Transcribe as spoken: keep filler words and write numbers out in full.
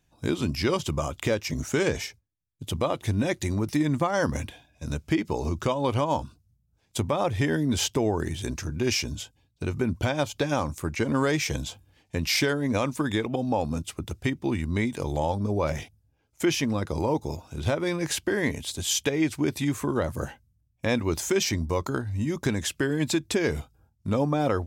isn't just about catching fish. It's about connecting with the environment and the people who call it home. It's about hearing the stories and traditions that have been passed down for generations and sharing unforgettable moments with the people you meet along the way. Fishing like a local is having an experience that stays with you forever. And with Fishing Booker, you can experience it too, no matter